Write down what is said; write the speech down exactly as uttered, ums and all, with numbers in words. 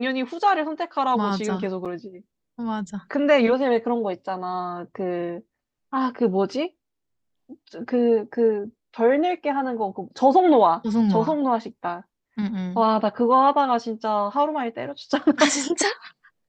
당연히 후자를 선택하라고 지금 맞아. 계속 그러지. 맞아. 근데 요새 왜 그런 거 있잖아. 그, 아, 그 뭐지? 그, 그, 덜 늙게 하는 거, 그 저속노화. 저속노화. 저속노화 식단. 응, 응. 와, 나 그거 하다가 진짜 하루 만에 때려쳤잖아. 아, 진짜?